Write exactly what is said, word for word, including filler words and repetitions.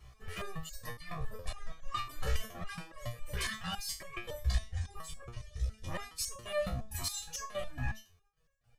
Once again, this is